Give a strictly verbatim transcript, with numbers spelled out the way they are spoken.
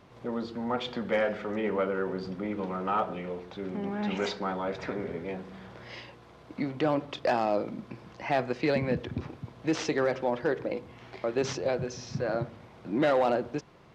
It was much too bad for me, whether it was legal or not legal, to, right. to risk my life doing it again. You don't uh, have the feeling that this cigarette won't hurt me, or this, uh, this uh, marijuana, this